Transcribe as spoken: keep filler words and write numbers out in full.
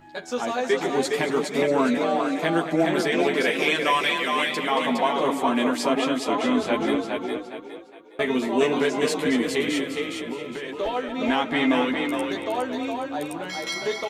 I think it was Kendrick Bourne. Kendrick Bourne was able to get a hand on it and went to Malcolm Butler for an interception, so Jones had to. I think it was a little bit miscommunication. Not being able to.